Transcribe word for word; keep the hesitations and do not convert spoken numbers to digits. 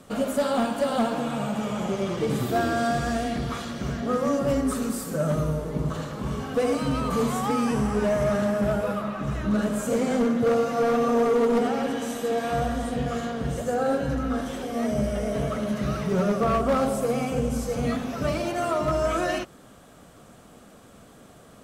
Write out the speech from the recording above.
Guitar talking, if I'm moving too slow, baby, just speed up my tempo. Stuck in my head, you're all rotation, playing over.